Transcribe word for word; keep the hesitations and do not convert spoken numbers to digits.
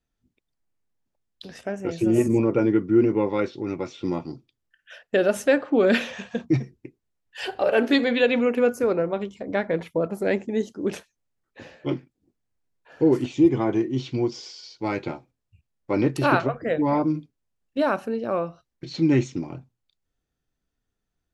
Ich weiß nicht, dass du jeden Monat deine Gebühren überweist, ohne was zu machen. Ja, das wäre cool. Aber dann fehlt mir wieder die Motivation, dann mache ich gar keinen Sport. Das ist eigentlich nicht gut. Oh, ich sehe gerade, ich muss weiter. War nett, dich ah, getroffen okay. zu haben. Ja, finde ich auch. Bis zum nächsten Mal.